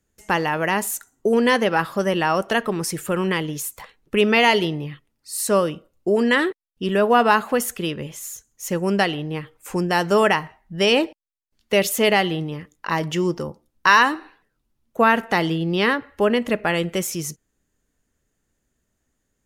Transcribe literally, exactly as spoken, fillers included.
palabras una debajo de la otra como si fuera una lista. Primera línea, soy una, y luego abajo escribes. Segunda línea, fundadora de. Tercera línea, ayudo a. Cuarta línea, pon entre paréntesis